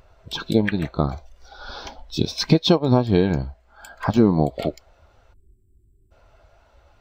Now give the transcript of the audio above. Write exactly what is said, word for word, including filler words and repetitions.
찾기가 힘드니까 이제 스케치업은 사실 아주 뭐 고,